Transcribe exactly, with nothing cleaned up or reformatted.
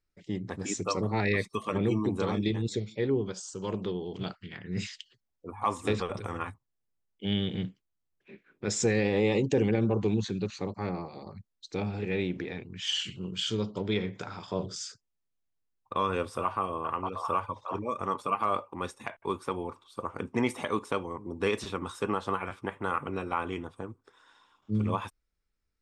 اكيد، أكيد بس طبعا، بصراحه هي أصل خارجين من كانوا زمان عاملين يعني. موسم حلو، بس برضه لا يعني. الحظ بقى قشطة. معاك. م-م. بس هي انتر ميلان برضه الموسم ده بصراحه مستواها غريب يعني، مش مش ده الطبيعي بتاعها خالص. اه هي بصراحة عاملة الصراحة بطولة، أنا بصراحة ما يستحقوا يكسبوا برضه بصراحة، الاتنين يستحقوا يكسبوا، ما اتضايقتش لما خسرنا عشان عارف إن إحنا عملنا اللي علينا، فاهم؟ فاللي م. هو